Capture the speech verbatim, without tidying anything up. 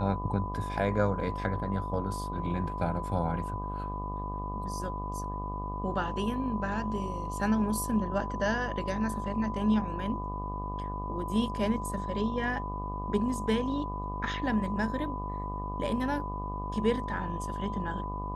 كنت في حاجة ولقيت حاجة تانية خالص غير اللي انت تعرفها وعارفها. بالظبط. وبعدين بعد سنة ونص من الوقت ده رجعنا سافرنا تاني عمان، ودي كانت سفرية بالنسبة لي أحلى من المغرب، لأن أنا كبرت عن سفرية المغرب.